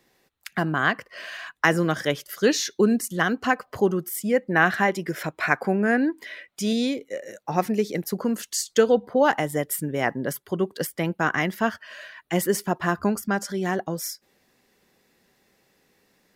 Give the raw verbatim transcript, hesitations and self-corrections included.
am Markt, also noch recht frisch. Und Landpack produziert nachhaltige Verpackungen, die äh, hoffentlich in Zukunft Styropor ersetzen werden. Das Produkt ist denkbar einfach. Es ist Verpackungsmaterial aus